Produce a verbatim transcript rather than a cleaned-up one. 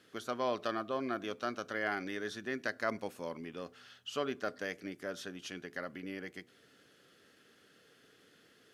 Questa volta una donna di ottantatré anni, residente a Campoformido, solita tecnica, il sedicente carabiniere che